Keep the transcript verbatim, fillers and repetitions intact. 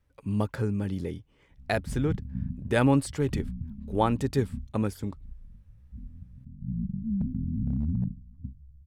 ꯃꯈꯜ ꯃꯔꯤ ꯂꯩ ꯑꯦꯕꯁꯣꯂꯨꯠ, ꯗꯦꯃꯣꯟꯁꯇ꯭ꯔꯦꯇꯤꯚ, ꯀ꯭ꯋꯥꯟꯇꯤꯇꯤꯚ ꯑꯃꯁꯨꯡ